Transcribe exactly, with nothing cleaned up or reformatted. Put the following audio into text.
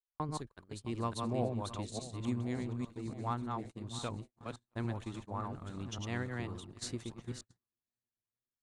Consequently, he loves more what is numerically one of himself than what is one only generic and specific.